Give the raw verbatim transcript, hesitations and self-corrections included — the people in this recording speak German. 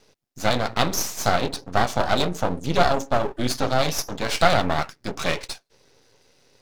Seine Amtszeit war vor allem vom Wiederaufbau Österreichs und der Steiermark geprägt.